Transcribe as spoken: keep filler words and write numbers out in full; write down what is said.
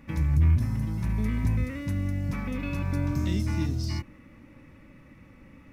Take this.